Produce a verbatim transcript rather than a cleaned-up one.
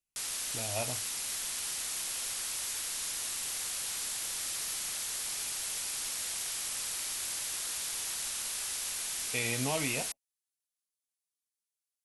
Claro. Eh, no había.